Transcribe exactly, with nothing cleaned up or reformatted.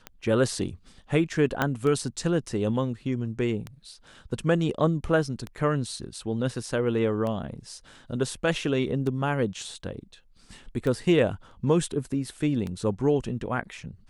jealousy, hatred and versatility among human beings, that many unpleasant occurrences will necessarily arise, and especially in the marriage state, because here most of these feelings are brought into action,